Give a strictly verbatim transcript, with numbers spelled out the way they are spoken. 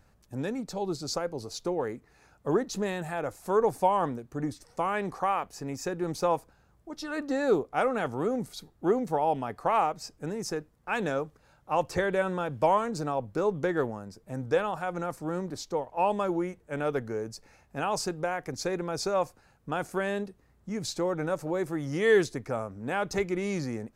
And then he told his disciples a story. A rich man had a fertile farm that produced fine crops, and he said to himself, "What should I do? I don't have room, room for all my crops." And then he said, "I know. I'll tear down my barns and I'll build bigger ones, and then I'll have enough room to store all my wheat and other goods. And I'll sit back and say to myself, 'My friend, you've stored enough away for years to come. Now take it easy and